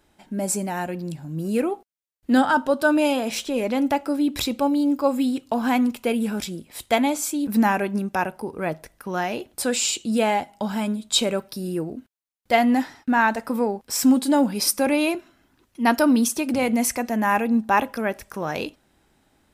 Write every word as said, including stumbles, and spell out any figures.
mezinárodního míru. No a potom je ještě jeden takový připomínkový oheň, který hoří v Tennessee v národním parku Red Clay, což je oheň Cherokeeů. Ten má takovou smutnou historii. Na tom místě, kde je dneska ten národní park Red Clay,